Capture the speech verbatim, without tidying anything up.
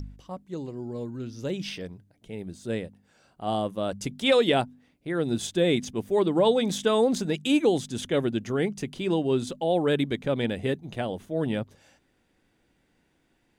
popularization, I can't even say it, of uh, tequila here in the States. Before the Rolling Stones and the Eagles discovered the drink, tequila was already becoming a hit in California.